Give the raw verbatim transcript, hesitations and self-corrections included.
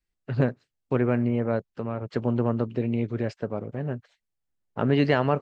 পরিবার নিয়ে বা তোমার হচ্ছে বন্ধু বান্ধবদের নিয়ে ঘুরে আসতে পারো, তাই না? আমি যদি আমার